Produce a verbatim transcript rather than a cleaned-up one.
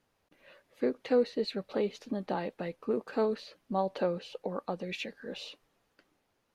Fructose is replaced in the diet by glucose, maltose, or other sugars.